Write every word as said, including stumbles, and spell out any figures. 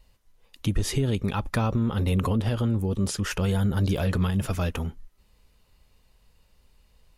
Die bisherigen Abgaben an den Grundherren wurden zu Steuern an die allgemeine Verwaltung.